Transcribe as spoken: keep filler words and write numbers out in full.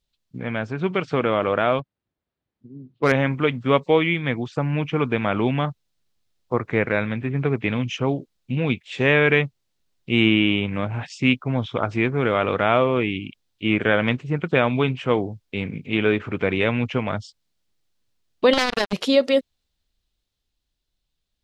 Me hace súper sobrevalorado. Por ejemplo, yo apoyo y me gustan mucho los de Maluma porque realmente siento que tiene un show muy chévere y no es así como so- así de sobrevalorado y, y realmente siento que da un buen show y, y lo disfrutaría mucho más. Pues la verdad es que yo pienso